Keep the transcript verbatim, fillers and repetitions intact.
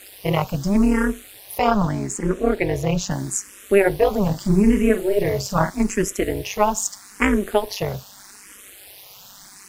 In academia, families, and organizations, we are building a community of leaders who are interested in trust and culture.